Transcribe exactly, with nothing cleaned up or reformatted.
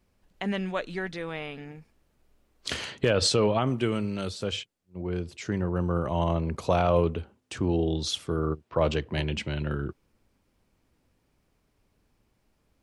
and then what you're doing. Yeah, so I'm doing a session with Trina Rimmer on cloud tools for project management or